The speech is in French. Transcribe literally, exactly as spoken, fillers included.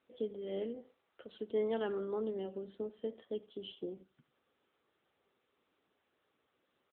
P D L pour soutenir l'amendement numéro cent sept rectifié.